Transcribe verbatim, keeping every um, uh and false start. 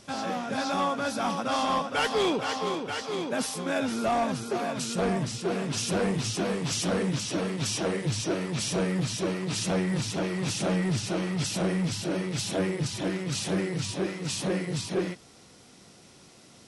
نام زهرا بگو بسم الله شی شی شی شی شی شی شی شی شی شی شی شی شی شی شی شی شی شی شی شی شی